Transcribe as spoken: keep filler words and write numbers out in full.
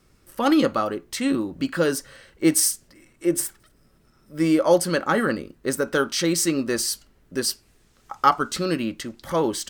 funny about it too, because it's it's the ultimate irony is that they're chasing this this opportunity to post